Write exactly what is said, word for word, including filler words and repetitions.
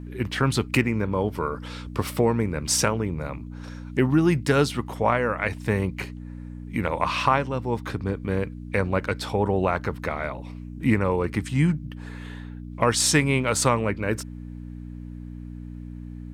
in terms of getting them over, performing them, selling them, it really does require, I think, you know, a high level of commitment and like a total lack of guile. You know, like if you are singing a song like Nights